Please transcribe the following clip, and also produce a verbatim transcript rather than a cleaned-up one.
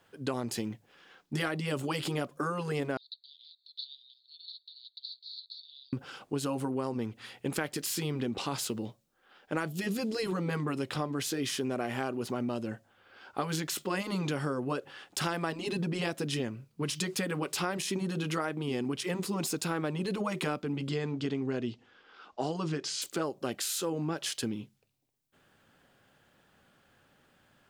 daunting. The idea of waking up early enough was overwhelming. In fact, it seemed impossible. And I vividly remember the conversation that I had with my mother. I was explaining to her what time I needed to be at the gym, which dictated what time she needed to drive me in, which influenced the time I needed to wake up and begin getting ready. All of it felt like so much to me.